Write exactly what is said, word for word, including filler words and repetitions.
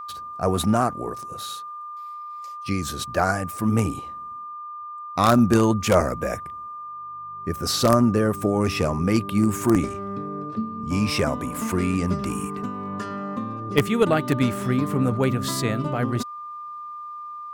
I was not worthless. Jesus died for me. I'm Bill Jarabek. If the Son therefore shall make you free, ye shall be free indeed. If you would like to be free from the weight of sin by receiving